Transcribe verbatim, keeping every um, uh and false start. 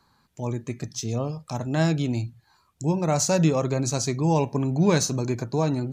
politik kecil karena gini, gue ngerasa di organisasi gue walaupun gue sebagai ketuanya,